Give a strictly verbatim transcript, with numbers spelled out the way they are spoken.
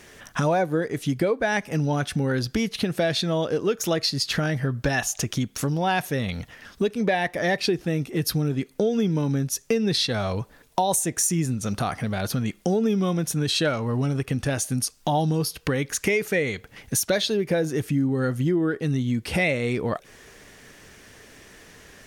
However, if you go back and watch Maura's beach confessional, it looks like she's trying her best to keep from laughing. Looking back, I actually think it's one of the only moments in the show, all six seasons I'm talking about, it's one of the only moments in the show where one of the contestants almost breaks kayfabe, especially because if you were a viewer in the U K or